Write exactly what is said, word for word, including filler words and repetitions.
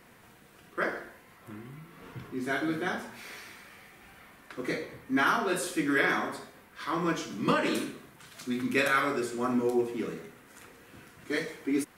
Correct? Mm-hmm. You happy with that? Okay, now let's figure out how much money we can get out of this one mole of helium. Okay? Because